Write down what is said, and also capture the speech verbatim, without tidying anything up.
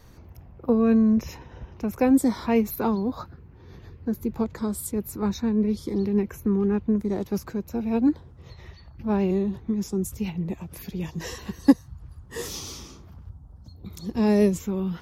Und das Ganze heißt auch, dass die Podcasts jetzt wahrscheinlich in den nächsten Monaten wieder etwas kürzer werden, weil mir sonst die Hände abfrieren. Also,